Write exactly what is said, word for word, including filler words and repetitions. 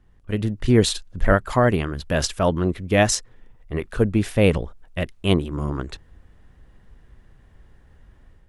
but it had pierced the pericardium as best Feldman could guess, and it could be fatal at any moment.